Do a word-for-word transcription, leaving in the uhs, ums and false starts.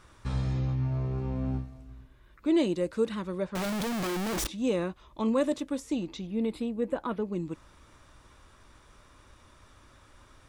Grenada could have a referendum by next year on whether to proceed to unity with the other Windward.